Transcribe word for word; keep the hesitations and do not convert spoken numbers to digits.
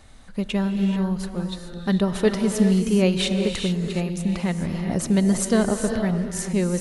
took a journey northward, and offered his mediation between James and Henry as minister of a prince who was